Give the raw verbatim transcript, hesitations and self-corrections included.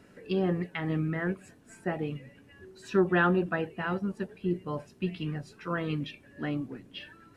in an immense setting, surrounded by thousands of people speaking a strange language.